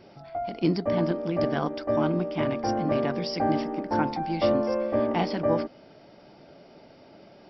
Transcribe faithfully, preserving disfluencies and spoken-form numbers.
had independently developed quantum mechanics and made other significant contributions, as had Wolfgang